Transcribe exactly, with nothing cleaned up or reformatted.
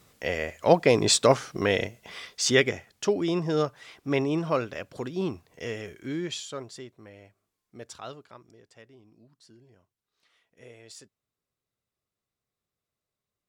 af organisk stof med cirka to enheder, men indholdet af protein øh, øges sådan set med, med tredive gram ved at tage det en uge tidligere. Øh, så